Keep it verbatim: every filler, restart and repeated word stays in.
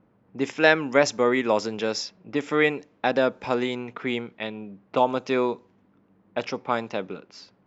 Difflam Raspberry Lozenges, Differin Adapalene Cream and Dhamotil Atropine Tablets.